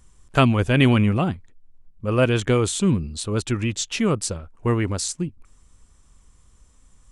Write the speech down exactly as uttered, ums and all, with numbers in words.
Come with anyone you like, but let us go soon so as to reach Chiyoza, where we must sleep.